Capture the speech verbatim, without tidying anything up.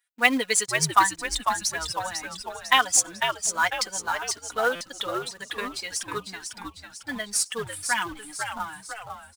When the visitors finally took themselves away, Alison, light to the light, closed the door with a courteous good night, and then stood frowning at the fire.